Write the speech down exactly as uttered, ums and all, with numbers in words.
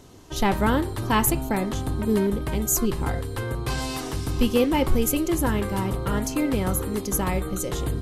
Chevron, Classic French, Moon, and Sweetheart. Begin by placing Design Guide onto your nails in the desired position.